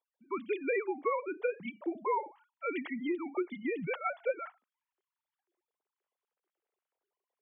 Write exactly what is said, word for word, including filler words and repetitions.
Votre mail encore de Sandy Coco, avec une liaison quotidienne vers Astana.